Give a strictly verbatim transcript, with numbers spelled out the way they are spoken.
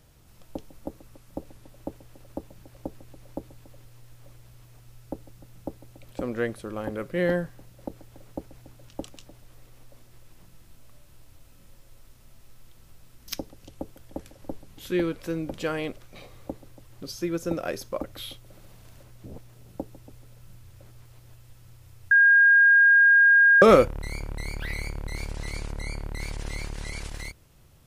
Some drinks are lined up here. See what's in the giant. Let's see what's in the icebox. Uh.